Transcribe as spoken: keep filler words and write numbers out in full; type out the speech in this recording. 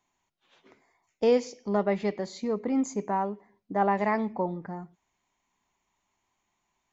És la vegetació principal de la Gran Conca.